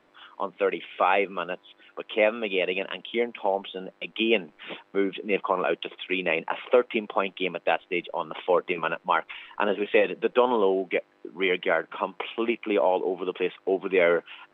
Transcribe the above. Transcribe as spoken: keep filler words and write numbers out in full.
on thirty-five minutes. But Kevin McGettigan and Kieran Thompson again moved Naomh Conaill out to three nine, a thirteen-point game at that stage on the fourteen-minute mark. And as we said, the Dunloe rear guard completely all over the place over there.